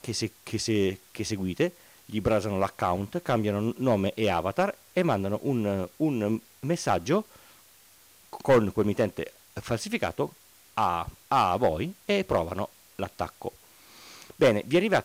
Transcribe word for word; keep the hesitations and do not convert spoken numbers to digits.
che, se, che, se, che seguite, gli brasano l'account, cambiano nome e avatar e mandano un, un messaggio con quel mittente falsificato a, a voi e provano l'attacco. Bene, vi è arrivata